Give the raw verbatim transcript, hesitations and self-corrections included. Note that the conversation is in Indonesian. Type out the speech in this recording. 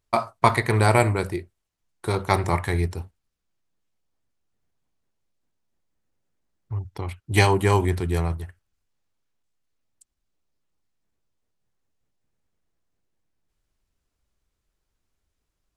Pa- pakai kendaraan berarti ke kantor kayak gitu. Motor. Jauh-jauh gitu jalannya.